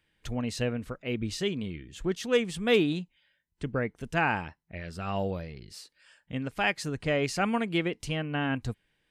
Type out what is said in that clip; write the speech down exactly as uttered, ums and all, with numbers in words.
twenty-seven for A B C News, which leaves me to break the tie, as always. In the facts of the case, I'm going to give it ten nine to